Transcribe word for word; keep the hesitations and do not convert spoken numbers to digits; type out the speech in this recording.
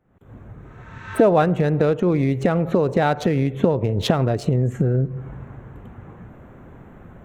这完全得助于将作家置于作品上的心思。